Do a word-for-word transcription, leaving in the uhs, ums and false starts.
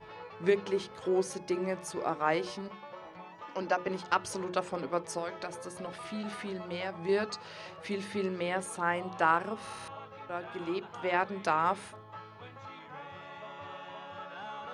wirklich große Dinge zu erreichen. Und da bin ich absolut davon überzeugt, dass das noch viel, viel mehr wird, viel, viel mehr sein darf oder gelebt werden darf.